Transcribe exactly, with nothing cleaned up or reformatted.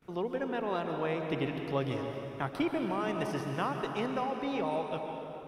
a little bit of metal out of the way to get it to plug in. Now keep in mind, this is not the end-all be-all of